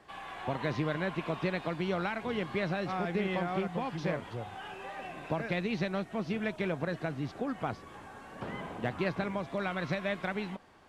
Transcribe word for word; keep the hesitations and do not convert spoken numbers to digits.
Porque Cibernético tiene colmillo largo y empieza a discutir Ay, mira, con Kickboxer. Porque dice, no es posible que le ofrezcas disculpas. Y aquí está el Mosco, la Merced entra mismo.